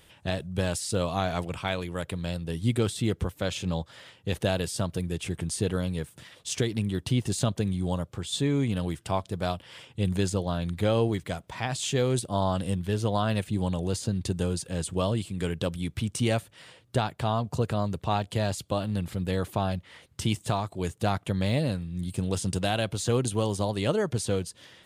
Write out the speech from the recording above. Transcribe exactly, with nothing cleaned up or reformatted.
at best. So I, I would highly recommend that you go see a professional if that is something that you're considering. If straightening your teeth is something you want to pursue, you know, we've talked about Invisalign Go. We've got past shows on Invisalign. If you want to listen to those as well, you can go to W P T F dot com, click on the podcast button, and from there find Teeth Talk with Doctor Mann, and you can listen to that episode as well as all the other episodes